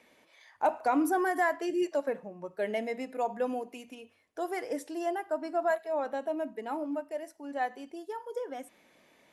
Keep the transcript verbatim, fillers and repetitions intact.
अब कम समझ आती थी तो फिर होमवर्क करने में भी प्रॉब्लम होती थी। तो फिर इसलिए ना कभी कभार क्या होता था, मैं बिना होमवर्क करे स्कूल जाती थी, या मुझे वैसे